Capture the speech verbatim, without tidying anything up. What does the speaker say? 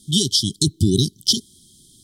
dieci oppure C.